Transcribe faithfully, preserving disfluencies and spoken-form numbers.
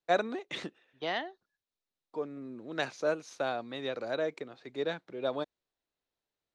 carne ¿Ya? con una salsa media rara que no sé qué era, pero era buena.